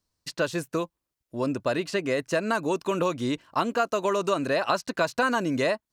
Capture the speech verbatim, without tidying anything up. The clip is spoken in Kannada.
ಇಷ್ಟ್ ಅಶಿಸ್ತು! ಒಂದ್ ಪರೀಕ್ಷೆಗೆ ಚೆನ್ನಾಗ್ ಓದ್ಕೊಂಡ್ಹೋಗಿ ಅಂಕ ತಗೊಳೋದು ಅಂದ್ರೆ ಅಷ್ಟ್ ಕಷ್ಟನಾ ನಿಂಗೆ?